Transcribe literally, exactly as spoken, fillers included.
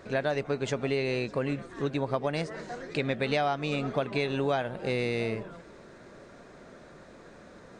Clara, después que yo peleé con el último japonés, que me peleaba a mí en cualquier lugar. Eh,